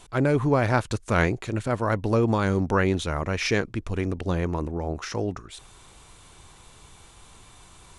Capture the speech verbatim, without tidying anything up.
I know who I have to thank, and if ever I blow my own brains out, I shan't be putting the blame on the wrong shoulders.